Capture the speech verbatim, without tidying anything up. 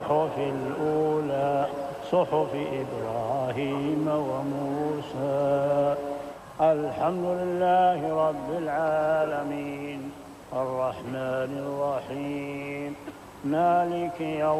الصحف الأولى صحف إبراهيم وموسى. الحمد لله رب العالمين الرحمن الرحيم مالك يوم